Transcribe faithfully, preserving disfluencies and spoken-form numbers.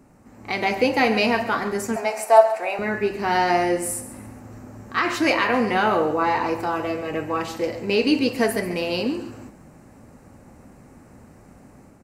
And I think I may have gotten this one mixed up, Dreamer, because actually I don't know why I thought I might have watched it. Maybe because the name.